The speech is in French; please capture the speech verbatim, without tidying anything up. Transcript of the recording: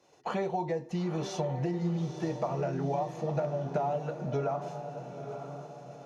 prérogatives sont délimitées par la loi fondamentale de la